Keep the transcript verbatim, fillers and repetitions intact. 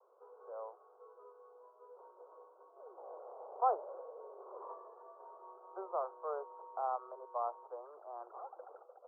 So, right. This is our first um, mini boss thing, and